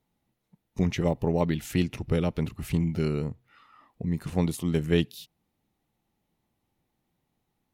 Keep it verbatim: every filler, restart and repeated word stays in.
pun ceva, probabil, filtru pe ăla, pentru că fiind uh, un microfon destul de vechi,